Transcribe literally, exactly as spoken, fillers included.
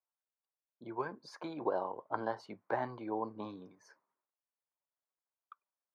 You won't ski well unless you bend your knees.